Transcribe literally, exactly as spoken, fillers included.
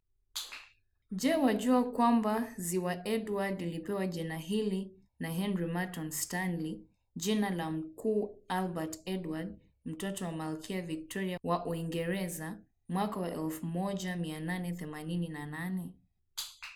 Je, wajua kwamba Ziwa Edward lilipewa jina hili na Henry Morton Stanley, jina la mkuu Albert Edward, mtoto wa Malkia Victoria wa Uingereza, mwaka wa elfu moja mia nane themanini na nane?